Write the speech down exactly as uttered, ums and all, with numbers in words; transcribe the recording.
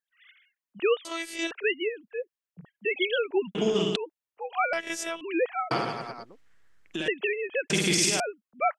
Yo soy fiel creyente de que en algún punto, ojalá que sea muy lejano, la inteligencia artificial va a